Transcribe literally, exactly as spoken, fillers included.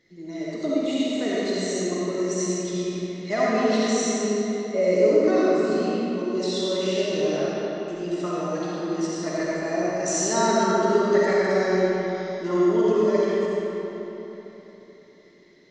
É totalmente diferente, assim, uma coisa assim que realmente, assim, eh, eu nunca vi uma pessoa chegar e me falar que conhece o tacacá, assim: "Ah, não, tem o tacacá em em algum outro lugar que você"